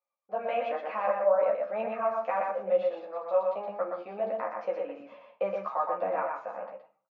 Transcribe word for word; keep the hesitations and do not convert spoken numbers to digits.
The major category of greenhouse gas emissions resulting from human activities is carbon dioxide.